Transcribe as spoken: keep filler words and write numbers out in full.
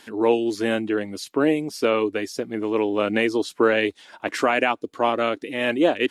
It rolls in during the spring, so they sent me the little uh, nasal spray. I tried out the product, and yeah, it